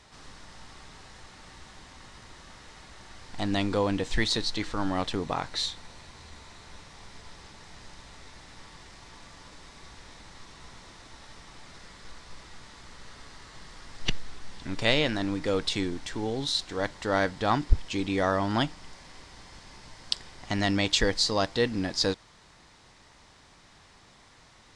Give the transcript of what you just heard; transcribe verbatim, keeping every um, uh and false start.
and then go into three sixty Firmware Toolbox. Okay, and then we go to Tools, Direct Drive Dump, G D R only, and then make sure it's selected and it says